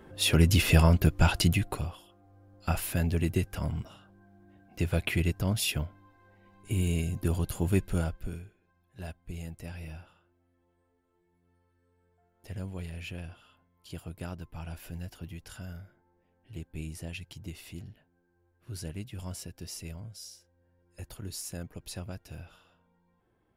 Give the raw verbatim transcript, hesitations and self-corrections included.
sur les différentes parties du corps afin de les détendre, d'évacuer les tensions et de retrouver peu à peu la paix intérieure. Tel un voyageur qui regarde par la fenêtre du train les paysages qui défilent, vous allez durant cette séance être le simple observateur.